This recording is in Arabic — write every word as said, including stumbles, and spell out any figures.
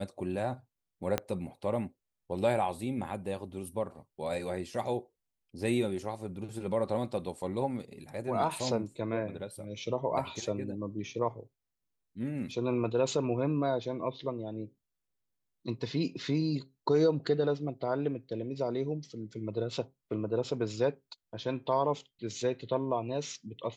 كلها، مرتب محترم. والله العظيم ما حد هياخد دروس بره، وهي- وهيشرحوا زي ما بيشرحوا في الدروس اللي بره، طالما انت هتوفر لهم الحاجات اللي ناقصاهم واحسن في جوه كمان المدرسه. هيشرحوا ده كده احسن كده. ما بيشرحوا. امم. عشان المدرسة مهمة، عشان اصلا يعني انت في في قيم كده لازم تعلم التلاميذ عليهم في في المدرسة في المدرسة بالذات، عشان تعرف ازاي تطلع ناس